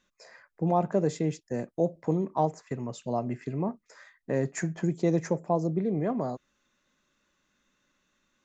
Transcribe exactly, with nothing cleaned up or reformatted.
Bu marka da şey işte Oppo'nun alt firması olan bir firma. E, çünkü Türkiye'de çok fazla bilinmiyor ama